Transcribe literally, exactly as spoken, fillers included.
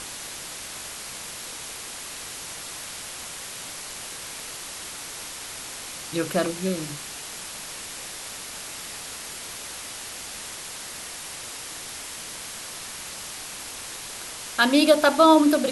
Eu quero ver. Amiga, tá bom, muito obrigada.